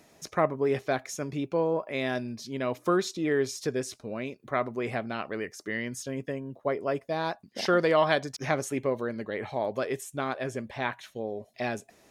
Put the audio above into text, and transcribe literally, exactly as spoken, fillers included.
probably affects some people. And, you know, first years to this point probably have not really experienced anything quite like that. Yeah. Sure, they all had to have a sleepover in the Great Hall, but it's not as impactful as